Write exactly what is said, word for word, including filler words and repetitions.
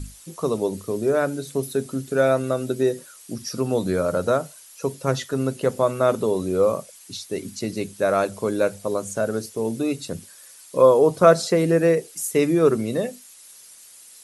Çok kalabalık oluyor hem de sosyo-kültürel anlamda bir uçurum oluyor arada. Çok taşkınlık yapanlar da oluyor. İşte içecekler, alkoller falan serbest olduğu için. O, o tarz şeyleri seviyorum yine.